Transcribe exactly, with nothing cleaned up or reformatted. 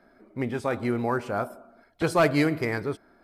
I mean, just like you and Morris Sheth, just like you in Kansas.